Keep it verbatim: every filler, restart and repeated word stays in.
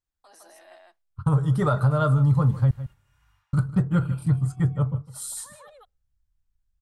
そうですね。あの、行けば必ず日本に帰ってよく聞きますけど。